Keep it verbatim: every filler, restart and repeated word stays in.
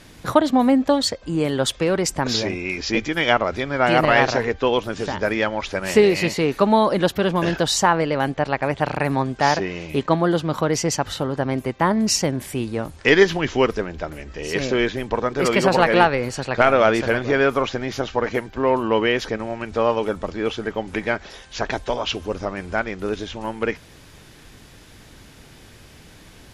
mejores momentos y en los peores también. Sí, sí, tiene garra, tiene la tiene garra, garra esa que todos necesitaríamos o sea, tener. Sí, ¿eh? sí, sí. Cómo en los peores momentos sabe levantar la cabeza, remontar, sí. y cómo en los mejores es absolutamente tan sencillo. Eres muy fuerte mentalmente, sí. esto es importante. Es lo que esa es la clave, esa es la clave. Claro, a diferencia de otros tenistas, por ejemplo, lo ves que en un momento dado que el partido se le complica, saca toda su fuerza mental y entonces es un hombre